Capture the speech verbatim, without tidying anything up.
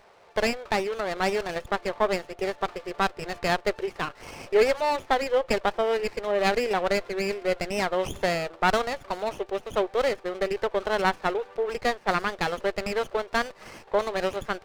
treinta y uno de mayo en el Espacio Joven. Si quieres participar tienes que darte prisa. Y hoy hemos sabido que el pasado diecinueve de abril la Guardia Civil detenía a dos eh, varones como supuestos autores de un delito contra la salud pública en Salamanca. Los detenidos cuentan con numerosos antecedentes